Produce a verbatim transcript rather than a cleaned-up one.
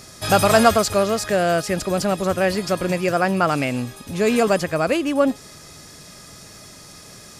Va, parlem d'altres coses que, si ens comencem a posar tràgics el primer dia de l'any, malament. Jo ahir el vaig acabar bé i diuen